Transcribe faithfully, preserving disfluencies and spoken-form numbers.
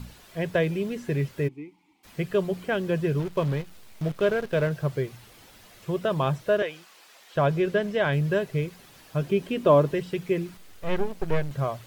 ऐं तइलीमी सिरिश्ते जे हिक मुख्य अंग जे रूप में मुक़रर करणु खपे, छो त मास्तर ई शागिर्दनि जे आईंदह खे हक़ीक़ी तौर ते शिकिल ऐं रूप ॾियनि था।